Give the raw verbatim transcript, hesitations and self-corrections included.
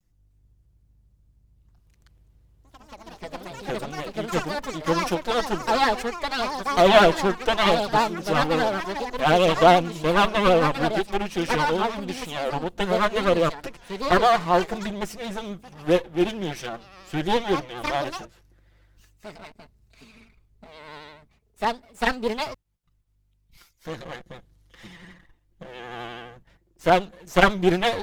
İlk adımı çoktan atıldı. Ayağı çoktan ayaktasın. Ayağı çoktan ayaktasın. Yani ben neler neler var. Roketler uçuyor şu an. Onu düşün ya. Robotta neler neler yaptık. Ama halkın bilmesine izin verilmiyor şu an. Söyleyemiyorum ya maalesef. Sen, sen birine... sen, sen birine...